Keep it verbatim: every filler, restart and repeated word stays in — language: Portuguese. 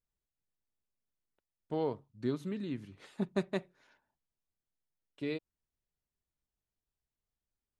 Pô, Deus me livre.